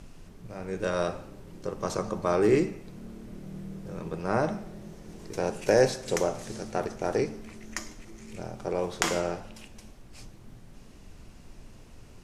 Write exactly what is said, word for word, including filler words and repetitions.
Nah, ini udah terpasang kembali dengan benar. Kita tes, coba kita tarik-tarik. Nah, kalau sudah